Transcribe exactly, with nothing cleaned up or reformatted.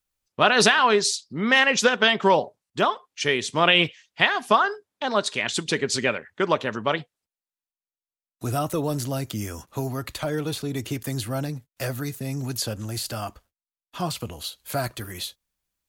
But as always, manage that bankroll. Don't chase money. Have fun, and let's cash some tickets together. Good luck, everybody. Without the ones like you, who work tirelessly to keep things running, everything would suddenly stop. Hospitals, factories,